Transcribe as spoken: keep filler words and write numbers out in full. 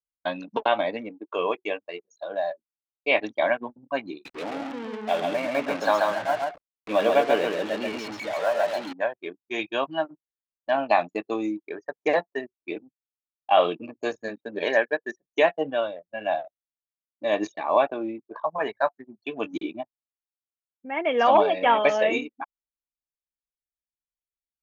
Ờ, ba mẹ tôi nhìn tôi cười quá trời tại vì thực sự là cái hạt thương chậu nó cũng hông có gì, kiểu, ờ, là mấy mấy tuần sau là nó hết. Nhưng mà lúc đó tôi lại lại lại nghĩ xương chậu đó là cái gì đó, kiểu, ghê gớm lắm, nó làm cho tôi, kiểu, sắp chết tôi, kiểu ừ, n tôi tôi tôi nghĩ là lúc đó tôi sắp chết tới nơi rồi, nên là nên là tôi sợ quá, tôi tôi khóc quá trời khóc trên chuyến bệnh viện á. Má này Xong lố rồi vậy bác sĩ trời!